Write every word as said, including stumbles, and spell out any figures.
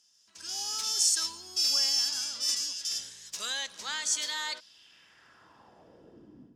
Goes so well, but why should I?